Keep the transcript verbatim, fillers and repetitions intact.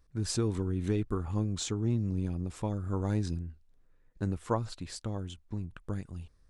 The silvery vapor hung serenely on the far horizon, and the frosty stars blinked brightly.